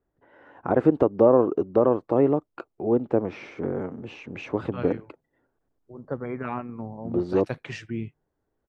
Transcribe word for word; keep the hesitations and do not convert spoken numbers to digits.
عارف انت الضرر الضرر طايلك، وانت مش مش مش واخد ايوه، بالك. وانت بعيد عنه او ما بالظبط. بتحتكش بيه.